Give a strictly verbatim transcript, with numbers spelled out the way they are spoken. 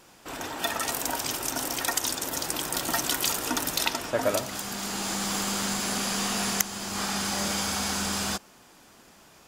Sácala.